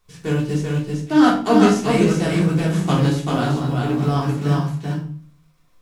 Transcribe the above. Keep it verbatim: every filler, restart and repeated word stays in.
Spirit is, spirit is, but obviously, obviously we're going to follow, follow, follow, follow, laughter, laughter.